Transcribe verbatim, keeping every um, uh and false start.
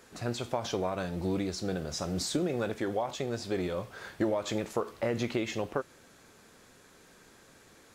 Tensor fascia lata and gluteus minimus. I'm assuming that if you're watching this video, you're watching it for educational purposes.